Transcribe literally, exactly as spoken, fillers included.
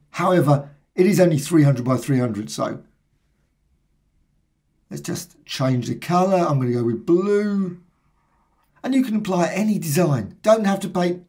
However, it is only three hundred by three hundred, so let's just change the colour. I'm going to go with blue. And you can apply any design. Don't have to paint